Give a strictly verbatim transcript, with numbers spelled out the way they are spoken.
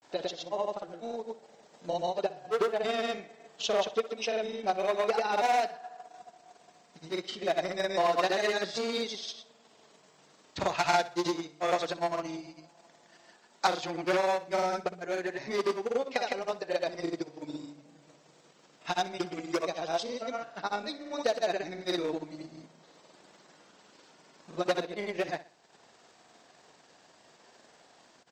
در چشم ها فرمود ما مدبر رحم شاهد میشویم برای ابد. یکی رحم مادر عزیز تا حدی آزمانی از اونجا بیان برای رحم دوم که الان در رحم دومی همین دنیا که هستیم همه مون در رحم دومی و در این رحم